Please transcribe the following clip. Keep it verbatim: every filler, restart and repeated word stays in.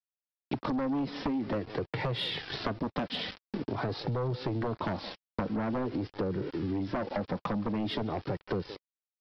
economists say that the cash sabotage has no single cause, but rather is the result of a combination of factors.